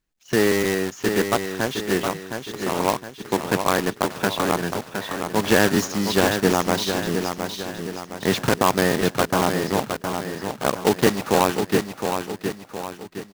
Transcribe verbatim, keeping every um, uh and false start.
C'est des pâtes fraîches déjà, faut savoir, il faut préparer les pâtes fraîches à la maison. Donc j'ai investi, j'ai acheté la machine et je prépare mes, mes pâtes à la maison, auxquelles il faut rajouter, il faut rajouter, il faut rajouter.